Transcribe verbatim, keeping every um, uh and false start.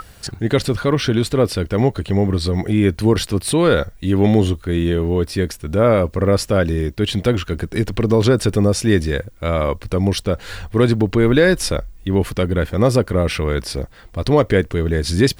Мне кажется, это хорошая иллюстрация к тому, каким образом и творчество Цоя, его музыка, и его тексты, да, прорастали точно так же, как это, это продолжается, это наследие, а, потому что вроде бы появляется его фотография, она закрашивается, потом опять появляется. Здесь